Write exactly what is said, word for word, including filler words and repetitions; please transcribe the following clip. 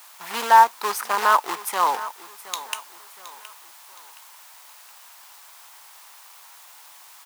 Villa Toscana Hotel.